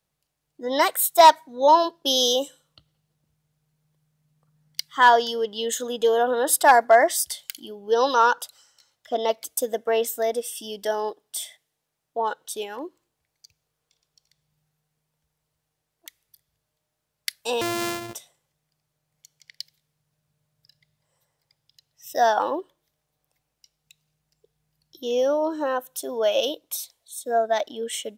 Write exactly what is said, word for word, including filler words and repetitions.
The next step won't be how you would usually do it on a Starburst. You will not connect it to the bracelet if you don't want to. And so you have to wait, so that you should